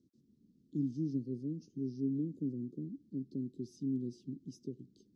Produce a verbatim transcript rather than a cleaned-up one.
Il juge en revanche le jeu moins convaincant en tant que simulation historique.